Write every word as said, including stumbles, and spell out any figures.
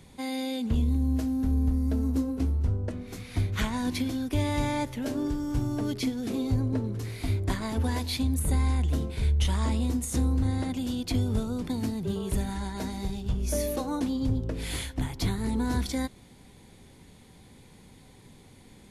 I knew how to get through to him. I watch him sadly, trying so madly to open his eyes for me. By time after